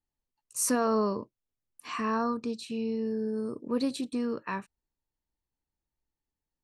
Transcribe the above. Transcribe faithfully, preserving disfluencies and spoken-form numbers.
So, how did you, what did you do after?